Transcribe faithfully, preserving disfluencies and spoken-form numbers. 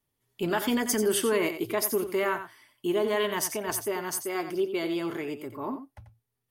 Imaginatzen duzue ikasturtea irailaren azken astean hastea gripeari aurre egiteko?